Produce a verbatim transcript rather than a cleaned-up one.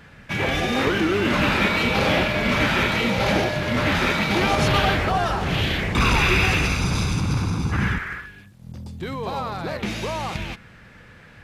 Duo. Let's rock.